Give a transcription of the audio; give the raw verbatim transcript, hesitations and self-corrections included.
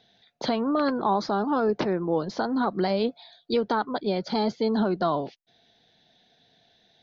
請問我想去屯門新合里，要搭乜嘢車先去到